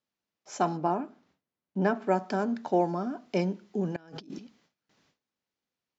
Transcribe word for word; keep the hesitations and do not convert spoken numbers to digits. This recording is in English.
Sambar, Navratan Korma and Unagi